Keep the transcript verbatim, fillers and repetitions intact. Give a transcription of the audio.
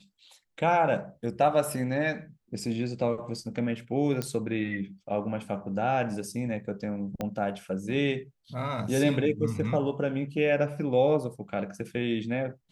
Cara, eu tava assim, né? Esses dias eu tava conversando com a minha esposa sobre algumas faculdades, assim, né? Que eu tenho vontade de fazer. Ah, E eu sim. lembrei que você Uhum. falou para mim que era filósofo, cara, que você fez, né?